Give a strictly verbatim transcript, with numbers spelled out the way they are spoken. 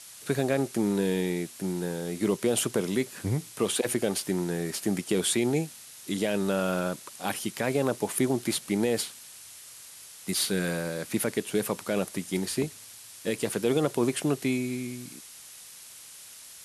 που είχαν κάνει την, την European Super League mm-hmm. προσέφηκαν στην, στην δικαιοσύνη για να, αρχικά για να αποφύγουν τις ποινές της FIFA και της UEFA που κάνουν αυτή την κίνηση και αφετέρου για να αποδείξουν ότι